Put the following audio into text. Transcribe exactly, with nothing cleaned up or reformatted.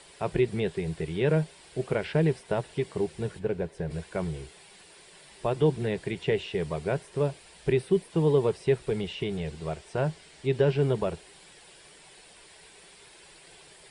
а предметы интерьера украшали вставки крупных драгоценных камней. Подобное кричащее богатство присутствовало во всех помещениях дворца и даже на борту.